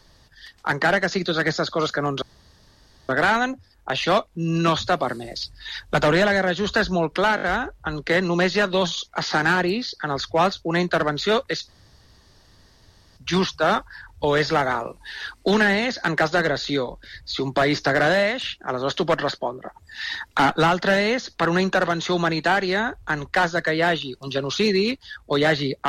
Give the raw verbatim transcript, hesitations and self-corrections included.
Encara que sigui totes aquestes coses que no ens agraden, això no està permès. La teoria de la guerra justa és molt clara en què només hi ha dos escenaris en els quals una intervenció és justa o és legal. Una és en cas d'agressió. Si un país t'agredeix, aleshores tu pots respondre. L'altra és per una intervenció humanitària en cas de que hi hagi un genocidi o hi hagi